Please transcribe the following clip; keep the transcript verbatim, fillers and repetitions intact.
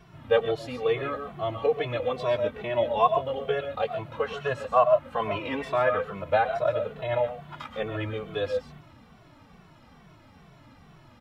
that we'll see later. I'm hoping that once I have the panel off a little bit, I can push this up from the inside or from the back side of the panel and remove this